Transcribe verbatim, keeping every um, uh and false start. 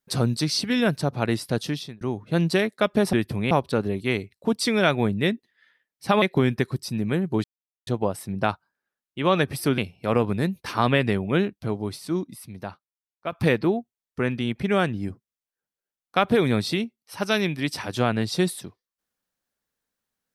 전직 십일 년차 바리스타 출신으로 현재 카페사를 통해 사업자들에게 코칭을 하고 있는 삼원의 고윤태 코치님을 모셔보았습니다. 이번 에피소드에 여러분은 다음의 내용을 배워볼 수 있습니다. 카페에도 브랜딩이 필요한 이유, 카페 운영 시 사장님들이 자주 하는 실수,